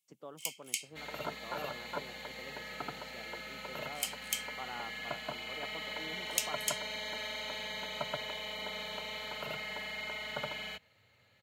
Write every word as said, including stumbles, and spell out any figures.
si todos los componentes de una computadora van a tener inteligencia artificial integrada para, para su memoria. Porque un ejemplo fácil.